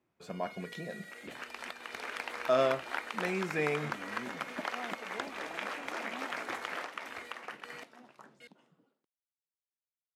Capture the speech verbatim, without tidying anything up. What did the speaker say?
So Michael McKean. Amazing.